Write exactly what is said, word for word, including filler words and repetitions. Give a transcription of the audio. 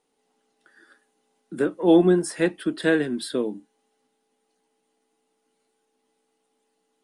The omens had to tell him so.